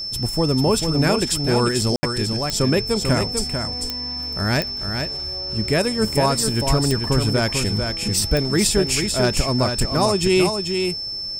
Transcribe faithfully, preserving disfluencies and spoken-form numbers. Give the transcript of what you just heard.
before the most renowned explorer is elected, so make them count. All right, all right. You gather your you thoughts gather your to determine thoughts your course of action. Of action. You spend research, spend research uh, to unlock uh, to technology. Unlock technology.